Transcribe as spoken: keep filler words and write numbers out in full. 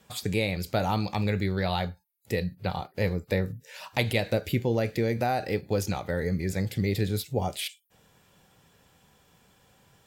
watch the games, but I'm I'm gonna be real. I did not. It was they. I get that people like doing that. It was not very amusing to me to just watch